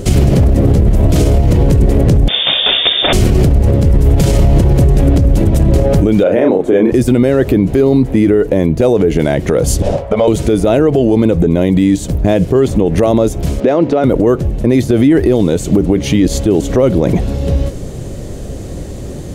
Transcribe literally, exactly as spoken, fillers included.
Linda Hamilton is an American film, theater, and television actress. The most desirable woman of the nineties, had personal dramas, downtime at work, and a severe illness with which she is still struggling.